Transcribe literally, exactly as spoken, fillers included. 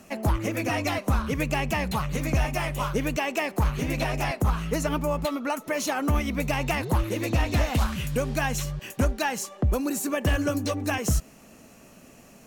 Hippie guy guy qua, hippie guy guy qua, hippie guy guy qua, hippie guy guy qua, hippie guy guy qua. Is I'm up on my blood pressure, no hippie guy guy qua, hippie guy guy qua. Dope guys, dope guys, when we see better long dope guys.